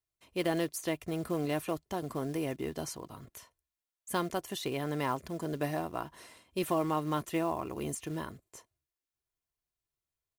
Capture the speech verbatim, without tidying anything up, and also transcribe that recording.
i den utsträckning kungliga flottan kunde erbjuda sådant, samt att förse henne med allt hon kunde behöva i form av material och instrument.